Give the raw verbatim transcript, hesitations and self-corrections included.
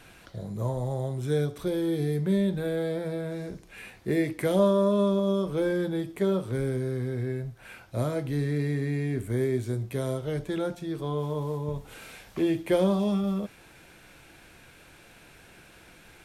Ondan er tremenet, e karen e karen, hag e vezen karet e la tira, e karen...